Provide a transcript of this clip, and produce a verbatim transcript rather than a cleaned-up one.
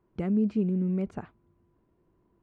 ìdá méjì nínú mẹ́ta.